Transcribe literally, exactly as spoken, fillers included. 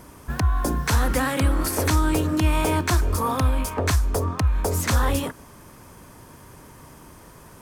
Подарю свой непокой, свои